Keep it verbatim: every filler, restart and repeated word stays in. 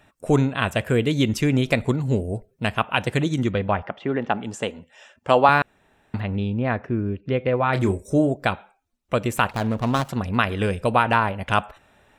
คุณอาจจะเคยได้ยินชื่อนี้กันคุ้นหูนะครับอาจจะเคยได้ยินอยู่บ่อยๆกับชื่อเรือนจำอินเสงเพราะว่าแห่งนี้เนี่ยคือเรียกได้ว่าอยู่คู่กับประวัติศาสตร์การเมืองพม่าสมัยใหม่เลยก็ว่าได้นะครับ